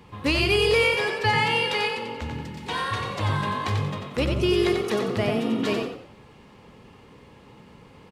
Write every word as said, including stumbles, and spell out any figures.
Pretty little baby, pretty little baby.